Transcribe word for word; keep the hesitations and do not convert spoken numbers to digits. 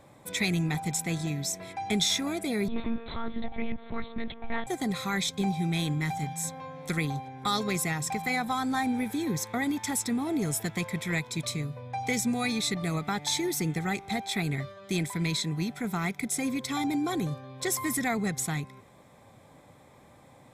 training methods they use. Ensure they are using positive reinforcement rather than harsh, inhumane methods. Three, always ask if they have online reviews or any testimonials that they could direct you to. There's more you should know about choosing the right pet trainer. The information we provide could save you time and money. Just visit our website,